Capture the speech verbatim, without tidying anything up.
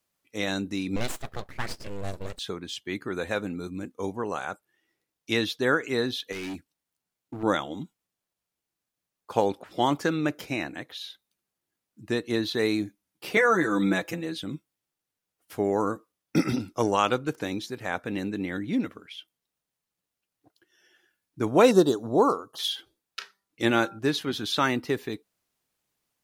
and the mystical Christian movement, so to speak, or the heaven movement overlap, is there is a realm called quantum mechanics that is a carrier mechanism for a lot of the things that happen in the near universe. The way that it works, and a, this was a scientific